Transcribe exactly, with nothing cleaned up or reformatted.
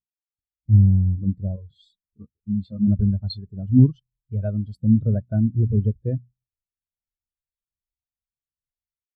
eh, vam tirar els, inicialment la primera fase de tirar els murs i ara doncs estem redactant el projecte